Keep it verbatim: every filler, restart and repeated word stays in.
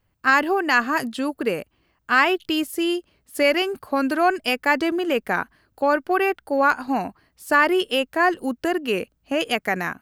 ᱟᱨᱦᱚᱸ ᱱᱟᱦᱟᱜ ᱡᱩᱜᱽ ᱨᱮ ᱟᱭ ᱴᱤ ᱥᱤ ᱥᱮᱨᱮᱧ ᱠᱷᱚᱸᱫᱽᱨᱚᱱ ᱮᱠᱟᱰᱮᱢᱤ ᱞᱮᱠᱟ ᱠᱚᱨᱯᱳᱨᱮᱴ ᱠᱚᱣᱟᱜ ᱦᱚᱸ ᱥᱟᱹᱨᱤ ᱮᱠᱟᱞ ᱩᱛᱟᱹᱨ ᱜᱮ ᱦᱮᱡ ᱟᱠᱟᱱᱟ ᱾